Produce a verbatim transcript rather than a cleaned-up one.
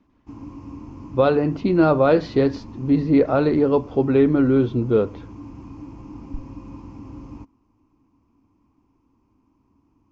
Valentina weiß jetzt, wie sie alle ihre Probleme lösen wird.